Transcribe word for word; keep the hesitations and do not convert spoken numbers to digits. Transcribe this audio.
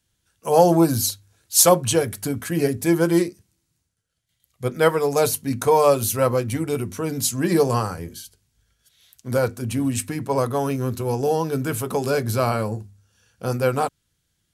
always subject to creativity, but nevertheless, because Rabbi Judah the Prince realized that the Jewish people are going into a long and difficult exile, and they're not